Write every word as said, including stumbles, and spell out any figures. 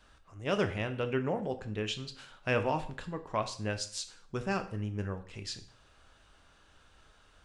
On the other hand, under normal conditions, I have often come across nests without any mineral casing.